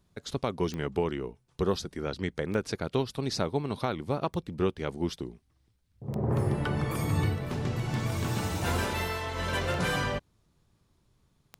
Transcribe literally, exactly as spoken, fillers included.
Στο παγκόσμιο εμπόριο, πρόσθετη δασμή πενήντα τοις εκατό στον εισαγόμενο χάλιβα από την πρώτη Αυγούστου.